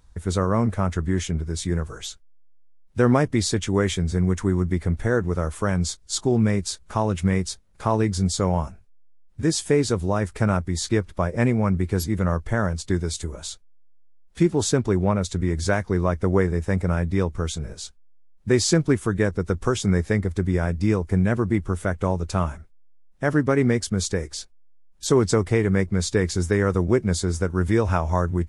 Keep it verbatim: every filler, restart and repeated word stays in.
Life is our own contribution to this universe. There might be situations in which we would be compared with our friends, schoolmates, college mates, colleagues and so on. This phase of life cannot be skipped by anyone because even our parents do this to us. People simply want us to be exactly like the way they think an ideal person is. They simply forget that the person they think of to be ideal can never be perfect all the time. Everybody makes mistakes. So it's okay to make mistakes, as they are the witnesses that reveal how hard we